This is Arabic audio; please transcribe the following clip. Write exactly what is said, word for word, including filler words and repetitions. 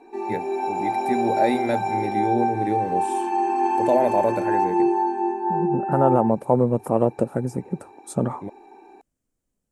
وبيكتبوا قايمة بمليون ومليون ونص. انت طبعا اتعرضت لحاجة زي كده. انا لما اتعامل اتعرضت لحاجه زي كده بصراحه.